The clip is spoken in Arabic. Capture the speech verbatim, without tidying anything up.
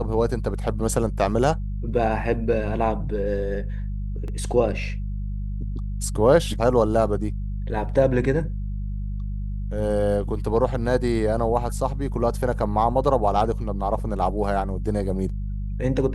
طب هوايات انت بتحب مثلا تعملها؟ بحب العب آه، سكواش. سكواش حلوه اللعبه دي. لعبتها قبل كده. آه كنت بروح النادي انا وواحد صاحبي، كل واحد فينا كان معاه مضرب، وعلى العادة كنا بنعرف نلعبوها يعني، والدنيا جميله. انت كنت